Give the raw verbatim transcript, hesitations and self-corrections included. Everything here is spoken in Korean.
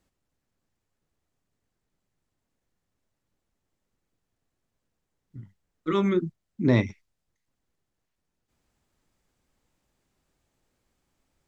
그러면, 네.